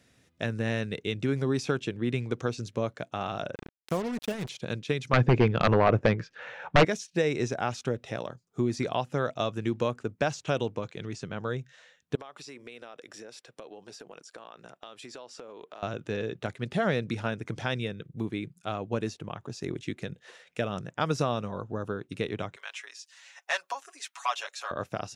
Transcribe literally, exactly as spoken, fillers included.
And then in doing the research and reading the person's book, uh, totally changed and changed my thinking on a lot of things. My guest today is Astra Taylor, who is the author of the new book, the best titled book in recent memory, Democracy May Not Exist, But We'll Miss It When It's Gone. Um, she's also uh, the documentarian behind the companion movie, uh, What is Democracy, which you can get on Amazon or wherever you get your documentaries. And both of these projects are, are fascinating.